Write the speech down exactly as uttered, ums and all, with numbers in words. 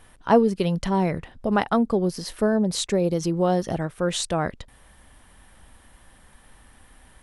I was getting tired, but my uncle was as firm and straight as he was at our first start.